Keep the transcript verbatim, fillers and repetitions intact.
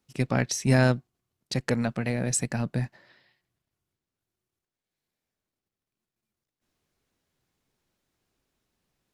के पार्ट्स, या चेक करना पड़ेगा वैसे कहाँ पे?